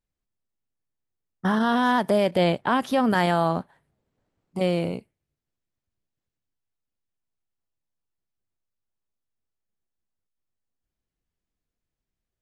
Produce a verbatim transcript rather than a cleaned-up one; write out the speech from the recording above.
아, 네네. 아, 기억나요. 네.